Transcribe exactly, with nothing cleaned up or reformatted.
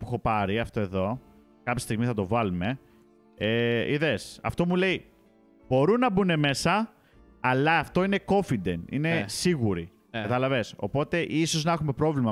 που έχω πάρει, αυτό εδώ. Κάποια στιγμή θα το βάλουμε. Ε, είδες, αυτό μου λέει, μπορούν να μπουν μέσα, αλλά αυτό είναι confident, είναι ε. σίγουροι. Ε. Κατάλαβες. Οπότε ίσως να έχουμε πρόβλημα